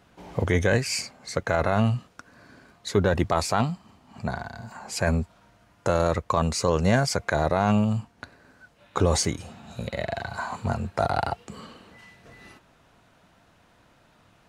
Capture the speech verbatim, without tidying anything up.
Oke guys, sekarang sudah dipasang. Nah, center konsolnya sekarang glossy. Ya, mantap.